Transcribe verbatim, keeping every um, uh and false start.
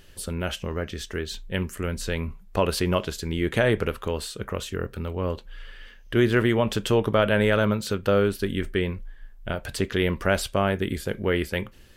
and national registries influencing policy, not just in the U K, but of course across Europe and the world. Do either of you want to talk about any elements of those that you've been uh, particularly impressed by, that you think, where you think